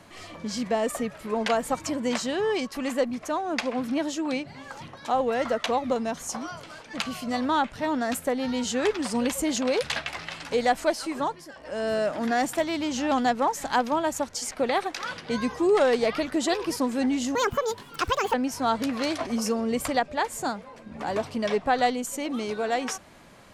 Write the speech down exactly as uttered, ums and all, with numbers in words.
J'ai dit bah c'est, on va sortir des jeux et tous les habitants pourront venir jouer. Ah ouais d'accord, bah merci. Et puis finalement après on a installé les jeux, ils nous ont laissé jouer. Et la fois suivante, euh, on a installé les jeux en avance, avant la sortie scolaire. Et du coup, il euh, y a quelques jeunes qui sont venus jouer. Oui, en premier. Après, dans les familles sont arrivés, ils ont laissé la place, alors qu'ils n'avaient pas la laisser, mais voilà. Ils...